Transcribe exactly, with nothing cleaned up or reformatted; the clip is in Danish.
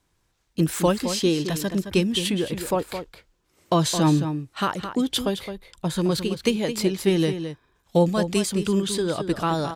En folkesjæl, der sådan gennemsyrer et folk, og som har et udtryk, og som måske i det her tilfælde rummer det, som du nu sidder og begræder.